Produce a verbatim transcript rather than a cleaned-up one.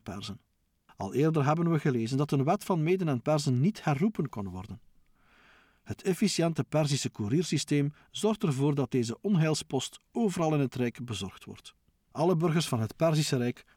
persen. Al eerder hebben we gelezen dat een wet van Meden en Persen niet herroepen kon worden. Het efficiënte Perzische koeriersysteem zorgt ervoor dat deze onheilspost overal in het Rijk bezorgd wordt. Alle burgers van het Perzische Rijk